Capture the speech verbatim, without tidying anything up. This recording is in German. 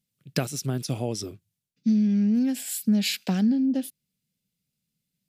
das ist mein Zuhause? Das ist eine spannende